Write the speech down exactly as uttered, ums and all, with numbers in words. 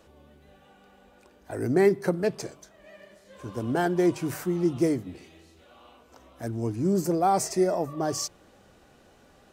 I remain committed to the mandate you freely gave me and will use the last year of my